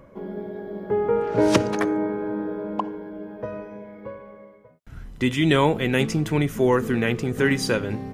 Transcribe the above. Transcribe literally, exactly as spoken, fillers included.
Did you know in nineteen twenty-four through nineteen thirty-seven,